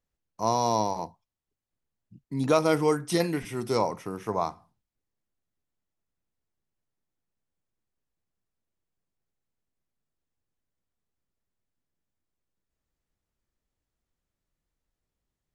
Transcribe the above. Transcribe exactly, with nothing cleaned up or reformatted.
哦，你刚才说是煎着吃最好吃是吧？